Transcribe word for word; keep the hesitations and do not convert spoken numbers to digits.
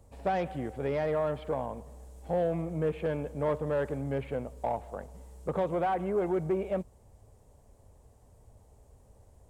Thank you for the Annie Armstrong Home Mission, North American Mission offering, because without you it would be impossible.